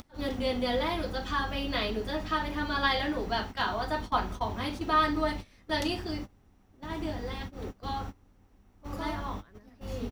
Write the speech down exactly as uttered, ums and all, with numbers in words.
เงินเดือนเดือนแรกหนูจะพาไปไหนหนูจะพาไปทำอะไรแล้วหนูแบบกะว่าจะผ่อนของให้ที่บ้านด้วยแล้วนี่คือได้เดือนแรกหนูก็ได้ออก